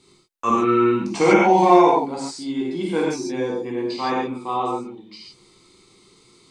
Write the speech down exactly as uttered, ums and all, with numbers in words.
Ähm, Turnover und dass die Defense in der in den entscheidenden Phasen